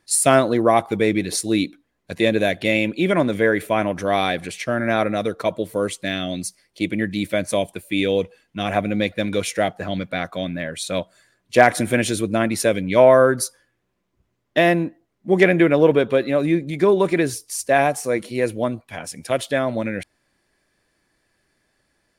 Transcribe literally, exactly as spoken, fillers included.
silently rock the baby to sleep at the end of that game, even on the very final drive, just churning out another couple first downs, keeping your defense off the field, not having to make them go strap the helmet back on there. So Jackson finishes with ninety-seven yards. And we'll get into it in a little bit, but you know, you, you go look at his stats, like he has one passing touchdown, one interception.